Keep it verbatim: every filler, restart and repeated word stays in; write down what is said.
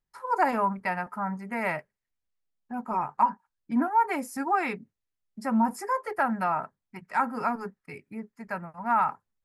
そうだよ、みたいな感じで、なんか、あ、今まですごい、じゃあ間違ってたんだって言って、あぐあぐって言ってたのが、